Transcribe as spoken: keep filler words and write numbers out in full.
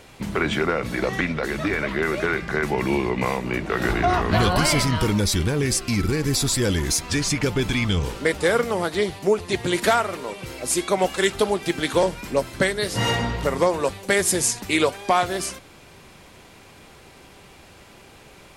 Impresionante, y la pinta que tiene, qué, qué, qué boludo, mamita querida. Noticias internacionales y redes sociales. Jessica Petrino. Meternos allí, multiplicarnos, así como Cristo multiplicó los penes, perdón, los peces y los panes.